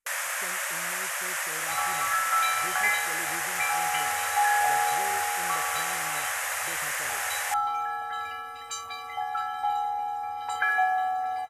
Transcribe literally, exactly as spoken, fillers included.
सन उन्नीस सौ चौरासी में ब्रिटिश टेलीविजन श्रृंखला the jewel in the crown में देखा करें।